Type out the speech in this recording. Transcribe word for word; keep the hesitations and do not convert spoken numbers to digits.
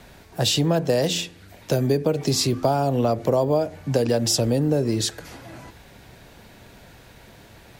Així mateix, també participà en la prova de llançament de disc.